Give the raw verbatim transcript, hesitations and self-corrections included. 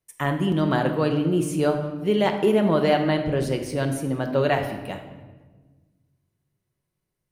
Andino marcó el inicio de la era moderna en proyección cinematográfica.